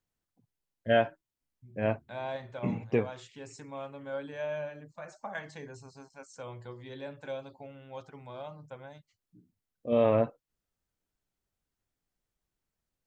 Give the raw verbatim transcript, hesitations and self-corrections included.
É, é. Ah, então, eu Teve- acho que esse mano meu, ele, é, ele faz parte aí dessa associação, que eu vi ele entrando com um outro mano também. Aham.